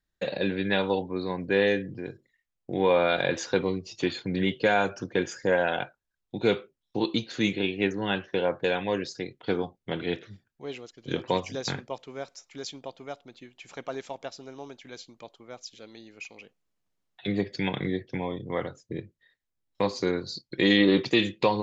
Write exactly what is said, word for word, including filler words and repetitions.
elle venait avoir besoin d'aide ou euh, elle serait dans une situation délicate ou qu'elle serait à- ou que pour X ou Y raison elle ferait appel à moi, je serais présent malgré tout. Oui, je vois ce que tu veux Je dire. Tu, pense. tu laisses Ouais. une porte ouverte, tu laisses une porte ouverte, mais tu, tu ferais pas l'effort personnellement, mais tu laisses une porte ouverte si jamais il veut changer. Exactement, exactement, oui. Voilà, c'est, je pense, euh, et, et peut-être de temps